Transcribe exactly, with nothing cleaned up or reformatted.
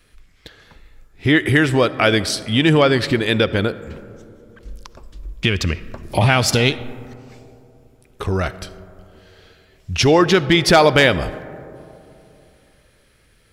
Here, here's what I think. You know who I think is going to end up in it? Give it to me. Ohio State? Correct. Georgia beats Alabama.